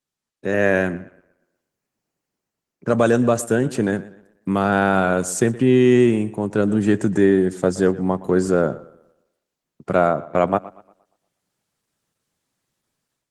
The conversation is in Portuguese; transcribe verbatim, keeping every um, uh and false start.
É, trabalhando bastante, né? Mas sempre encontrando um jeito de fazer alguma coisa para para